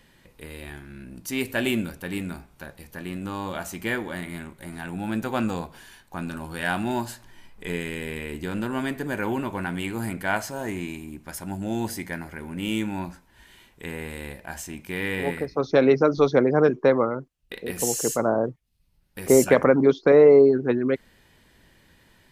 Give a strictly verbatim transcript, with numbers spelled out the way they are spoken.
Eh, sí, está lindo, está lindo, está, está lindo. Así que en, en algún momento cuando, cuando nos veamos, eh, yo normalmente me reúno con amigos en casa y pasamos música, nos reunimos. eh, así Como que que socializan, socializan el tema, ¿eh? Eh, Como que es para ver, ¿qué, qué exacto. aprendió usted? Enséñeme.